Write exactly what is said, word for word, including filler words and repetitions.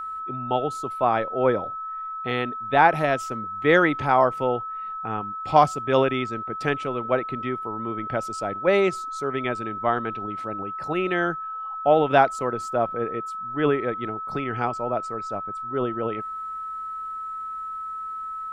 emulsify oil. And that has some very powerful um, possibilities and potential in what it can do for removing pesticide waste, serving as an environmentally friendly cleaner, all of that sort of stuff. It, it's really, uh, you know, clean your house, all that sort of stuff. It's really, really